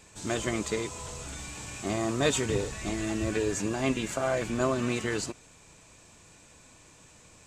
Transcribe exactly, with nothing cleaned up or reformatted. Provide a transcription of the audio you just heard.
measuring tape and measured it, and it is ninety-five millimeters.